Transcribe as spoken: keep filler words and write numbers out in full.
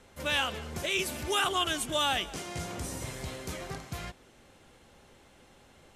Found. He's well on his way.